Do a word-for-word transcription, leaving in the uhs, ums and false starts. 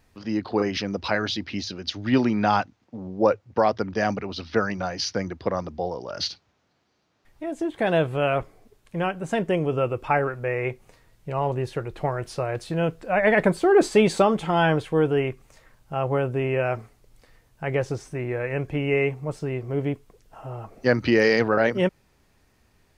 the equation, the piracy piece of it's really not what brought them down, but it was a very nice thing to put on the bullet list. Yeah, it seems kind of, uh, you know, the same thing with uh, the Pirate Bay, you know, all of these sort of torrent sites. You know, I, I can sort of see sometimes where the, uh, where the, uh, I guess it's the uh, M P A, what's the movie? Uh, M P A A, right? M